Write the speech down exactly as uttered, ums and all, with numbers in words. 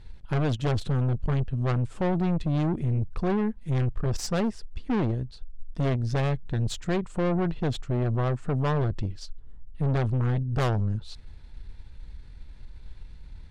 I was just on the point of unfolding to you in clear and precise periods the exact and straightforward history of our frivolities and of my dullness.